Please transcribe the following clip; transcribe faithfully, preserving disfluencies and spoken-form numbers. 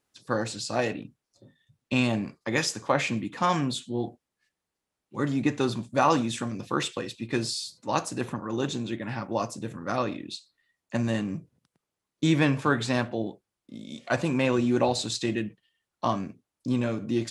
for our society. And I guess the question becomes, well, where do you get those values from in the first place? Because lots of different religions are going to have lots of different values. And then even, for example, I think, Maylee, you had also stated, um, you know, the